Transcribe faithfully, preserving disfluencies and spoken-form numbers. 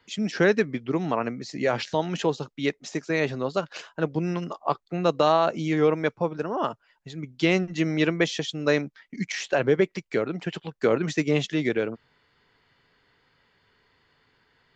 Şimdi şöyle de bir durum var. Hani biz yaşlanmış olsak, bir yetmiş seksen yaşında olsak, hani bunun hakkında daha iyi yorum yapabilirim ama şimdi gencim, yirmi beş yaşındayım. Üç tane bebeklik gördüm, çocukluk gördüm, işte gençliği görüyorum.